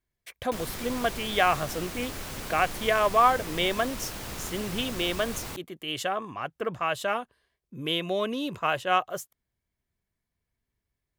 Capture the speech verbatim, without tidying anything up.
अष्टमुस्लिम्मतीयाः सन्ति, काथियावाड् मेमन्स्, सिन्धी मेमन्स् इति तेषां मातृभाषा मेमोनीभाषा अस्ति।